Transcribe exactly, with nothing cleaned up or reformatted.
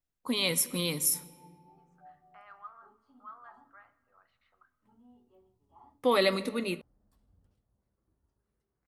Conheço, conheço. Isso. É One, One Last Breath, eu acho que chama. Pô, ele é muito bonito.